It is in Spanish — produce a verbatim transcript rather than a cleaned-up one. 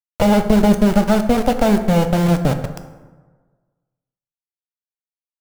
El ochenta y cinco por ciento coincide con nosotros.